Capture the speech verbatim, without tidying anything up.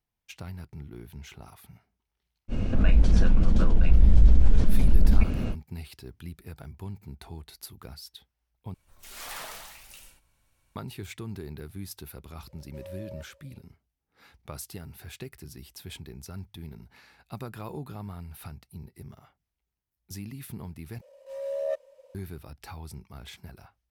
steinerten Löwen schlafen. Viele Tage und Nächte blieb er beim bunten Tod zu Gast. Und manche Stunde in der Wüste verbrachten sie mit wilden Spielen. Bastian versteckte sich zwischen den Sanddünen, aber Graograman fand ihn immer. Sie liefen um die Wette. Löwe war tausendmal schneller.